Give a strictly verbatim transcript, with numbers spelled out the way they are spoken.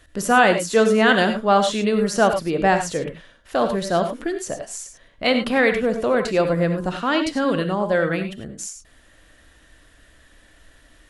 Besides, Josiana, while she knew herself to be a bastard, felt herself a princess, and carried her authority over him with a high tone in all their arrangements.